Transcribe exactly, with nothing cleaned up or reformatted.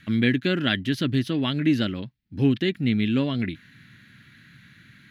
आंबेडकर राज्यसभेचो वांगडी जालो, भोवतेक नेमिल्लो वांगडी.